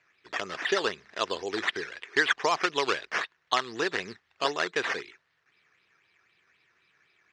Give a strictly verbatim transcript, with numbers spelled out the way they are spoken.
on the filling of the Holy Spirit. Here's Crawford Loritz on Living a Legacy.